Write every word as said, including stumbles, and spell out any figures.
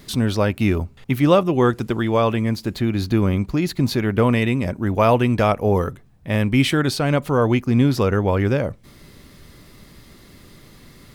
listeners like you. If you love the work that the Rewilding Institute is doing, please consider donating at rewilding dot org. And be sure to sign up for our weekly newsletter while you're there.